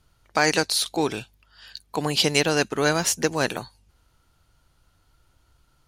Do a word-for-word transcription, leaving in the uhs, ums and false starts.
Pilot School como ingeniero de pruebas de vuelo.